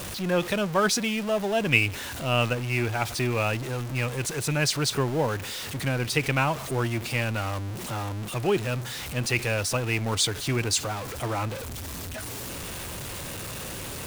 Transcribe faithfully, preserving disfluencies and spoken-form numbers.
you know, kind of varsity level enemy uh, that you have to, uh, you know, it's it's a nice risk reward. You can either take him out or you can um, um, avoid him and take a slightly more circuitous route around it.